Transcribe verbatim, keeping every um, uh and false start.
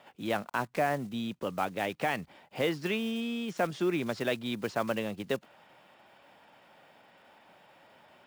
yang akan dipelbagaikan. Hezri Samsuri masih lagi bersama dengan kita.